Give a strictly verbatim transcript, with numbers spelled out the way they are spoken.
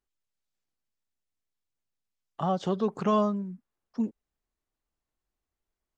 아, 저도 그런 풍,